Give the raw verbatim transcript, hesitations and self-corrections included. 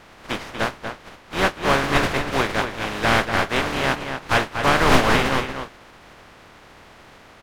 y actualmente juega en la Academia Alfaro Moreno.